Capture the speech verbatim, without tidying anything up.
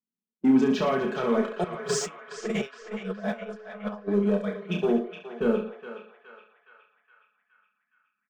he was in charge of kind of like overseeing that, where we have like people to